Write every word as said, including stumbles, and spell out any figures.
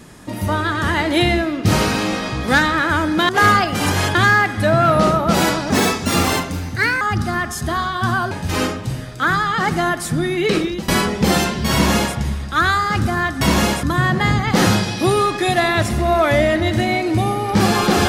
Find him round my light door. I got style, I got sweet, I got my man. Who could ask for anything more?